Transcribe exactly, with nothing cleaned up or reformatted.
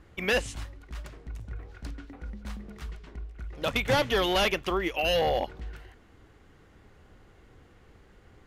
He missed. No, he grabbed your leg and threw you. Oh.